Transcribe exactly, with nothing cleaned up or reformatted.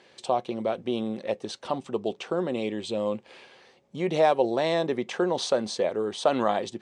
talking about being at this comfortable terminator zone, you'd have a land of eternal sunset or sunrise,